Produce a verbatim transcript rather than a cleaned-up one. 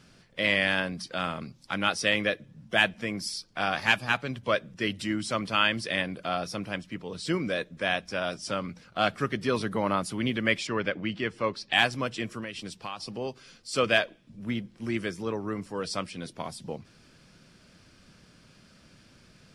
And um, I'm not saying that bad things uh, have happened, but they do sometimes, and uh, sometimes people assume that that uh, some uh, crooked deals are going on. So we need to make sure that we give folks as much information as possible so that we leave as little room for assumption as possible.